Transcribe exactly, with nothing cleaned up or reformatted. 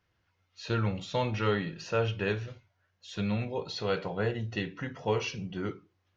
Selon Sanjoy Sachdev, ce nombre serait en réalité plus proche de.